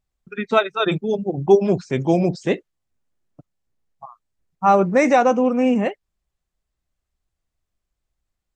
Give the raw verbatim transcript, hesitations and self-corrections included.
Sorry sorry sorry, Gomukh Gomukh से, गोमुख से। हाँ, उतने ही ज्यादा दूर नहीं है।